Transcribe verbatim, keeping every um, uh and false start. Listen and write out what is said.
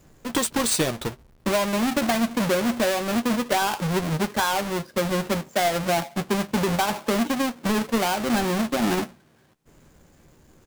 Quantos por cento? O aumento da incidência, o aumento de, de, de casos que a gente observa e tem sido bastante veiculado na mídia, né?